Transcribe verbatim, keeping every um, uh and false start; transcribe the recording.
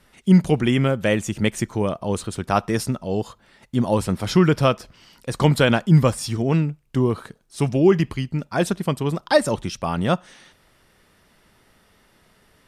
in Probleme, weil sich Mexiko aus Resultat dessen auch im Ausland verschuldet hat. Es kommt zu einer Invasion durch sowohl die Briten als auch die Franzosen als auch die Spanier.